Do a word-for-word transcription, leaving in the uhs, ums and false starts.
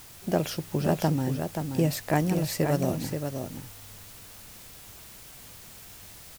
del suposat amant i escanya la seva dona.